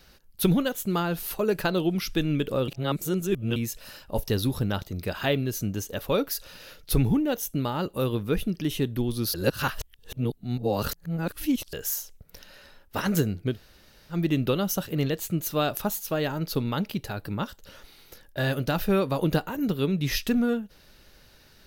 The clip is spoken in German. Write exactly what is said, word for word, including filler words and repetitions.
Zum hundertsten Mal volle Kanne rumspinnen mit euren Amtsinselnis auf der Suche nach den Geheimnissen des Erfolgs. Zum hundertsten Mal eure wöchentliche Dosis Wahnsinn! Mit haben wir den Donnerstag in den letzten zwei, fast zwei Jahren zum Monkey-Tag gemacht. Äh, und dafür war unter anderem die Stimme